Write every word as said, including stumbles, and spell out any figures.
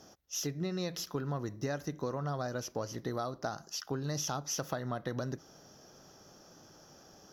સિડનીની એક સ્કૂલમાં વિદ્યાર્થી કોરોના વાયરસ પોઝિટિવ આવતા સ્કૂલને સાફ સફાઈ માટે બંધ